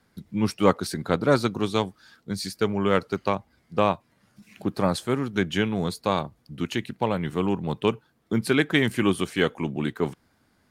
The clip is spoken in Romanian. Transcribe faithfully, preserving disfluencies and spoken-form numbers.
nu știu dacă se încadrează grozav în sistemul lui Arteta, dar cu transferuri de genul ăsta duce echipa la nivelul următor. Înțeleg că e în filozofia clubului, că